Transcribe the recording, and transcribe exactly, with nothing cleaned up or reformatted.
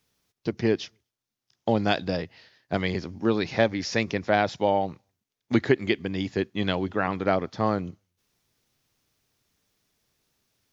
to pitch on that day. I mean, it's a really heavy sinking fastball. We couldn't get beneath it. You know, we grounded out a ton.